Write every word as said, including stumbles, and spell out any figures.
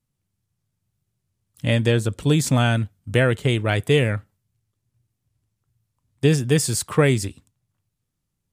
And there's a police line barricade right there. This, this is crazy.